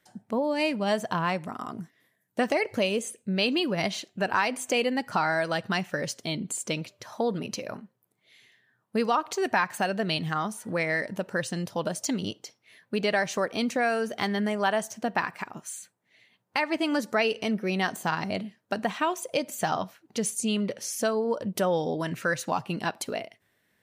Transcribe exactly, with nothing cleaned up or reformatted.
Boy, was I wrong. The third place made me wish that I'd stayed in the car like my first instinct told me to. We walked to the backside of the main house where the person told us to meet. We did our short intros, and then they led us to the back house. Everything was bright and green outside, but the house itself just seemed so dull when first walking up to it.